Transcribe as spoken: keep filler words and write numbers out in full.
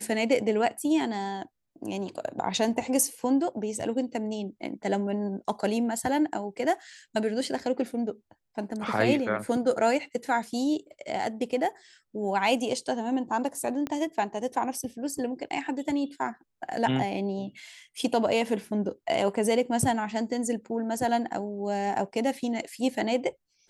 الفنادق دلوقتي انا يعني عشان تحجز في فندق بيسألوك انت منين، انت لو من اقاليم مثلا او كده ما بيرضوش يدخلوك الفندق. فانت حقيقي متخيل يعني فعلا. فندق رايح تدفع فيه قد كده، وعادي قشطه تمام، انت عندك استعداد انت هتدفع، انت هتدفع نفس الفلوس اللي ممكن اي حد تاني يدفعها. لا مم. يعني في طبقيه في الفندق. آه، وكذلك مثلا عشان تنزل بول مثلا او او كده في في فنادق